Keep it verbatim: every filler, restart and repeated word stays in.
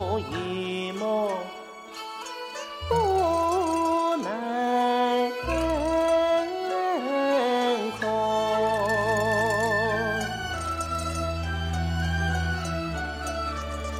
이모 오날 행성